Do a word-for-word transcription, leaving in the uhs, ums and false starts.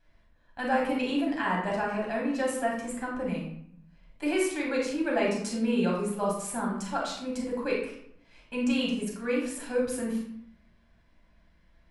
And I can even add that I had only just left his company. The history which he related to me of his lost son touched me to the quick. Indeed, his griefs, hopes, and